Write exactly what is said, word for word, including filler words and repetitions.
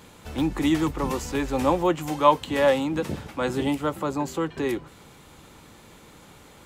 incrível para vocês. Eu não vou divulgar o que é ainda, mas a gente vai fazer um sorteio.